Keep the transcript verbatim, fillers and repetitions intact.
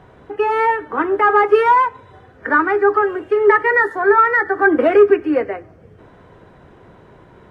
ঘন্টা বাজিয়ে গ্রামে যখন মিটিং ডাকে না ষোলো আনা তখন ঢেড়ি পিটিয়ে দেয়।